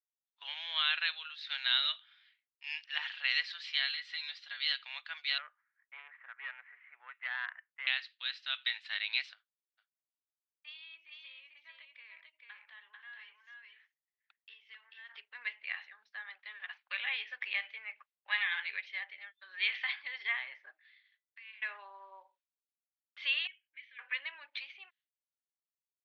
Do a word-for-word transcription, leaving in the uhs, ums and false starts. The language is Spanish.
cómo ha revolucionado mm, las redes sociales en nuestra vida, cómo ha cambiado en nuestra vida. No sé si vos ya te has puesto a pensar en eso. Sí, sí, sí, fíjate que hasta alguna vez, alguna vez hice una tipo de investigación justamente en la escuela y eso que ya tiene, bueno, la universidad tiene unos diez años ya eso, pero sí, me sorprende muchísimo